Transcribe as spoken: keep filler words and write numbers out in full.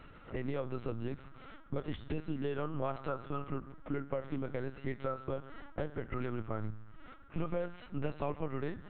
any of the subjects, but stress is laid on mass transfer, fluid particle mechanics, heat transfer and petroleum refining. Hello friends, that's all for today.